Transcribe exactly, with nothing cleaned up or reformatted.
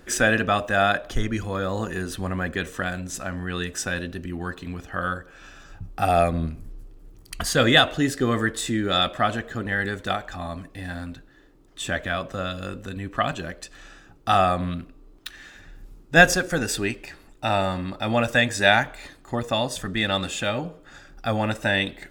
Excited about that. Kaby Hoyle is one of my good friends. I'm really excited to be working with her. Um, so yeah, please go over to uh, project co narrative dot com and check out the, the new project. Um, that's it for this week. Um, I want to thank Zach Korthals for being on the show. I want to thank